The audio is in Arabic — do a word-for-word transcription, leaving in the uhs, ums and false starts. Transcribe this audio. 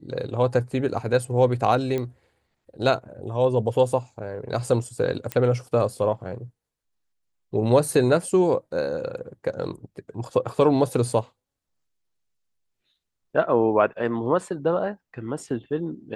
اللي هو ترتيب الاحداث وهو بيتعلم. لا، اللي هو ظبطوها صح يعني، من احسن المسلسلات الافلام اللي انا شفتها الصراحه يعني. والممثل نفسه آه، ك- مخت- اختاروا الممثل الصح. لا، وبعد الممثل ده بقى كان ممثل فيلم